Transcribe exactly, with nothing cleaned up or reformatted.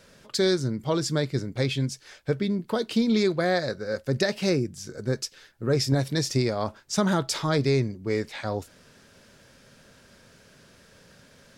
Doctors and policymakers and patients have been quite keenly aware that for decades that race and ethnicity are somehow tied in with health.